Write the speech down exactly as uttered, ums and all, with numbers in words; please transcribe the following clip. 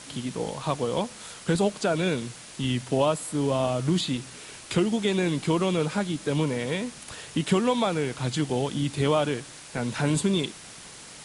기도 하고요. 그래서 혹자는 이 보아스와 룻이 결국에는 결혼을 하기 때문에 이 결론만을 가지고 이 대화를 그냥 단순히